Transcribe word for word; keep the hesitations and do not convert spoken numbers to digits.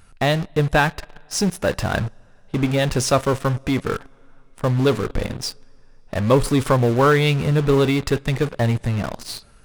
And, in fact, since that time, he began to suffer from fever, from liver pains, and mostly from a worrying inability to think of anything else.